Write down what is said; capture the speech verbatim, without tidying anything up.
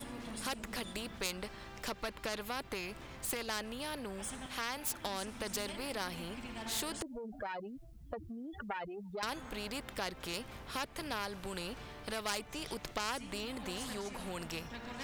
ਹੱਥਖੱਡੀ ਪਿੰਡ ਖਪਤਕਰਵਾ ਤੇ ਸੈਲਾਨੀਆਂ ਨੂੰ ਹੈਂਡਸ ਔਨ ਤਜਰਬੇ ਰਾਹੀਂ ਸ਼ੁੱਧ ਬੁਣਕਾਰੀ ਤਕਨੀਕ ਬਾਰੇ ਗਿਆਨ ਪ੍ਰੇਰਿਤ ਕਰਕੇ ਹੱਥ ਨਾਲ ਬੁਣੇ ਰਵਾਇਤੀ ਉਤਪਾਦ ਦੇਣ ਦੇ ਯੋਗ ਹੋਣਗੇ।